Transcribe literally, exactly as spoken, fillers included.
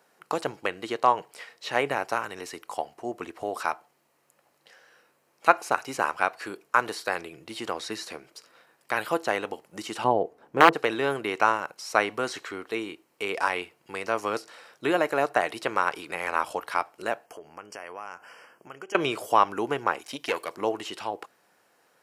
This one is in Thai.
ก็จำเป็นที่จะต้องใช้ Data Analysis ของผู้บริโภคครับทักษะที่สามครับคือ Understanding Digital Systems การเข้าใจระบบดิจิทัลไม่ว่าจะเป็นเรื่อง Data Cyber Security เอ ไอ Metaverse หรืออะไรก็แล้วแต่ที่จะมาอีกในอนาคตครับและผมมั่นใจว่ามันก็จะมีความรู้ใหม่ๆที่เกี่ยวกับโลกดิจิทัล